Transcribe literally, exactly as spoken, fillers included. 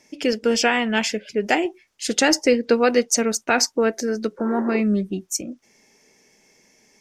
Настільки зближає наших людей, що часто їх доводиться розтаскувати за допомогою міліції.